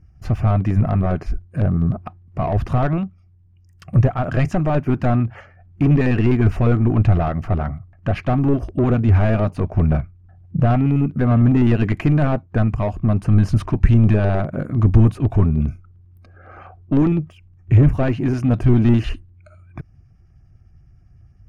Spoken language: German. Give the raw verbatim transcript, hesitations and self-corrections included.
Verfahren diesen Anwalt ähm, beauftragen. Und der Rechtsanwalt wird dann in der Regel folgende Unterlagen verlangen: Das Stammbuch oder die Heiratsurkunde. Dann, wenn man minderjährige Kinder hat, dann braucht man zumindest Kopien der äh, Geburtsurkunden. Und hilfreich ist es natürlich,